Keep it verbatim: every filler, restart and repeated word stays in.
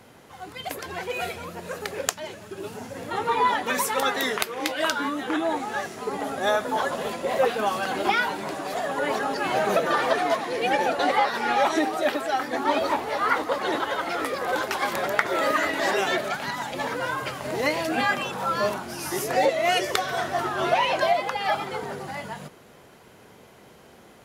Ang bilis na dali! Bilis ka mati! Ayan, binubulong! Eh, bakit? Yes!